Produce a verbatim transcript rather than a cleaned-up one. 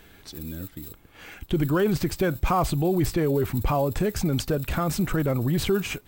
in their field. To the greatest extent possible, we stay away from politics and instead concentrate on research